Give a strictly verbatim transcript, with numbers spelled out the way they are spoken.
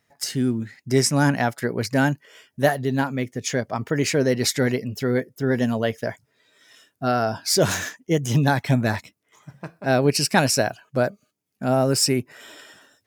to Disneyland after it was done. That did not make the trip. I'm pretty sure they destroyed it and threw it, threw it in a lake there. Uh, so it did not come back, uh, which is kind of sad, but uh, let's see.